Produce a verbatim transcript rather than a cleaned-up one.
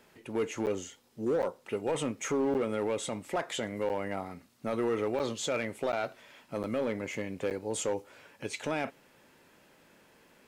which was warped. It wasn't true, and there was some flexing going on. In other words, it wasn't setting flat on the milling machine table, so it's clamped.